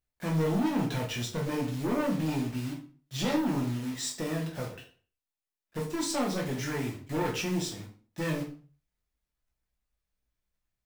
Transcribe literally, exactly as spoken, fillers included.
and the little touches that make your B and B genuinely stand out. If this sounds like a dream you're chasing, then